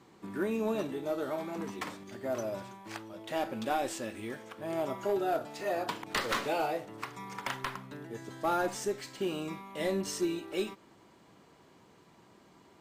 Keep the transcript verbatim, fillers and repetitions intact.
Green Wind and Other Home Energies. I got a, a tap and die set here. And I pulled out a tap for a die. It's a five sixteen N C eight.